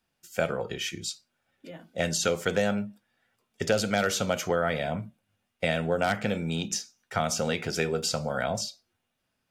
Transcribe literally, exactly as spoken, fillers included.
federal issues. Yeah. And so for them, it doesn't matter so much where I am, and we're not going to meet constantly because they live somewhere else.